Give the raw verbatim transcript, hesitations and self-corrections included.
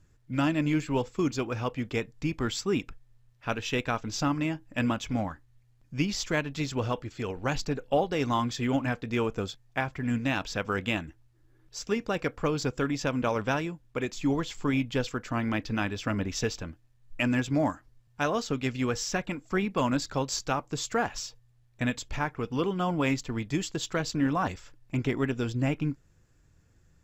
nine unusual foods that will help you get deeper sleep, how to shake off insomnia, and much more. These strategies will help you feel rested all day long so you won't have to deal with those afternoon naps ever again. Sleep Like a Pro is a thirty-seven dollar value, but it's yours free just for trying my tinnitus remedy system. And there's more. I'll also give you a second free bonus called Stop the Stress, and it's packed with little known ways to reduce the stress in your life and get rid of those nagging